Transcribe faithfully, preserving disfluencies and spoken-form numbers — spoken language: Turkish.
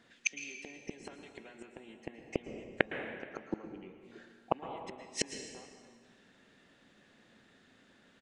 Çünkü yetenekli insan diyor ki ben zaten yetenekliyim, felaket kapılabiliyor. Ama yeteneksiz insan